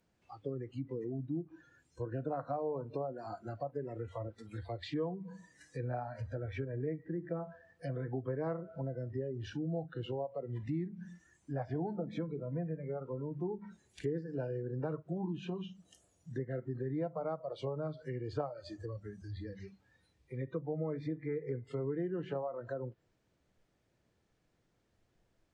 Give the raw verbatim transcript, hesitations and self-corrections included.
a todo el equipo de U T U, porque ha trabajado en toda la, la parte de la refacción, en la instalación eléctrica, en recuperar una cantidad de insumos que eso va a permitir. La segunda acción que también tiene que ver con U T U, que es la de brindar cursos de carpintería para personas egresadas del sistema penitenciario. En esto podemos decir que en febrero ya va a arrancar un